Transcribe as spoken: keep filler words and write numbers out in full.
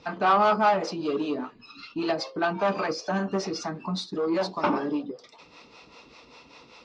Planta baja de sillería y las plantas restantes están construidas con ladrillo.